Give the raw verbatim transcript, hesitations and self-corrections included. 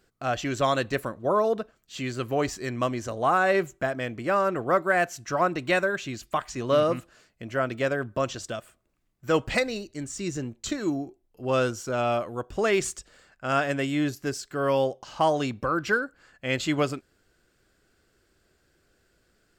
Uh, she was on A Different World. She's a voice in Mummies Alive, Batman Beyond, Rugrats, Drawn Together. She's Foxy Love mm-hmm. in Drawn Together, bunch of stuff. Though Penny in season two was uh, replaced, uh, and they used this girl, Holly Berger, and she wasn't